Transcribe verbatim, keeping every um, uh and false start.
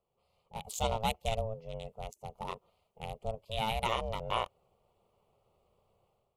Eh, sono vecchie ruggini queste tra eh, Turchia e Iran, ma